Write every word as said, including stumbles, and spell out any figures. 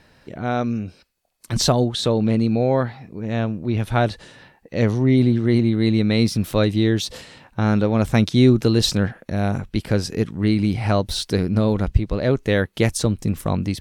um, and so so many more. Um, we have had a really, really, really amazing five years. And I want to thank you, the listener, uh, because it really helps to know that people out there get something from these